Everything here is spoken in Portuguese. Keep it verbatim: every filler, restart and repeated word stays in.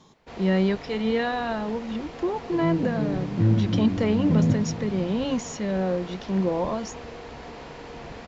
E aí eu queria ouvir um pouco, né, da, de quem tem bastante experiência, de quem gosta.